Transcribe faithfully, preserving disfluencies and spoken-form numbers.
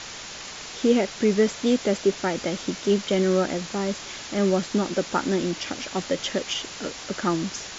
He had previously testified that he gave general advice and was not the partner in charge of the church's accounts.